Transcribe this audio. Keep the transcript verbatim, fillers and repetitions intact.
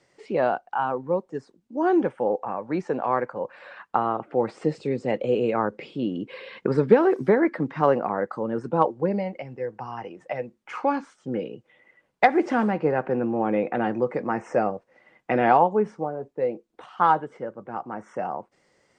Alicia uh, wrote this wonderful uh, recent article uh, for Sisters at A A R P. It was a very, very compelling article, and it was about women and their bodies. And trust me, every time I get up in the morning and I look at myself, and I always want to think positive about myself,